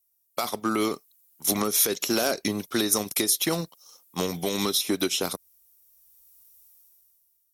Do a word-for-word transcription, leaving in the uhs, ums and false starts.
Parbleu! vous me faites là une plaisante question, mon bon monsieur de Charny.